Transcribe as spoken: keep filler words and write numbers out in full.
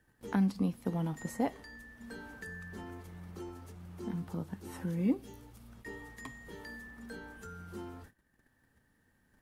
underneath the one opposite and pull that through.